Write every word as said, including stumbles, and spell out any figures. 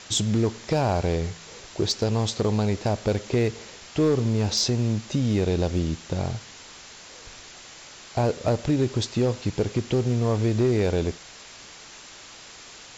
sbloccare questa nostra umanità perché torni a sentire la vita, a aprire questi occhi perché tornino a vedere le